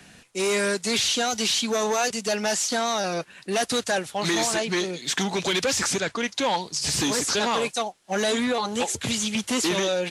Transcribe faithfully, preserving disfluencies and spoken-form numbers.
Et euh, des chiens, des chihuahuas, des dalmatiens, euh, la totale. Franchement, mais, là, il mais peut... ce que vous comprenez pas, c'est que c'est la collector. Hein. C'est ouais, très rare. On l'a eu en exclusivité sur. Les... Euh,